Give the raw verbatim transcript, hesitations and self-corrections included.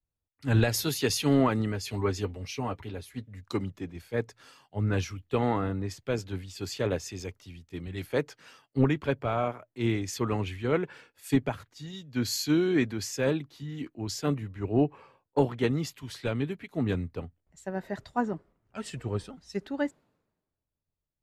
L'association Animation Loisirs Bonchamp a pris la suite du comité des fêtes en ajoutant un espace de vie sociale à ses activités. Mais les fêtes, on les prépare et Solange Viol fait partie de ceux et de celles qui, au sein du bureau, organisent tout cela. Mais depuis combien de temps ? Ça va faire trois ans. Ah, c'est tout récent. C'est tout récent.